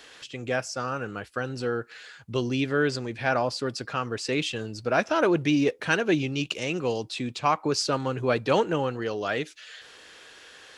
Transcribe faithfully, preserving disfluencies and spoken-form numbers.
Christian guests on, and my friends are believers, and we've had all sorts of conversations, but I thought it would be kind of a unique angle to talk with someone who I don't know in real life,